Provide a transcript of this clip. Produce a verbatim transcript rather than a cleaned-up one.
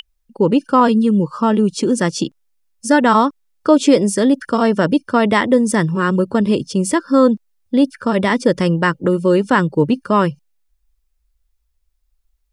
của Bitcoin như một kho lưu trữ giá trị. Do đó, câu chuyện giữa Litecoin và Bitcoin đã đơn giản hóa mối quan hệ, chính xác hơn, Litecoin đã trở thành bạc đối với vàng của Bitcoin.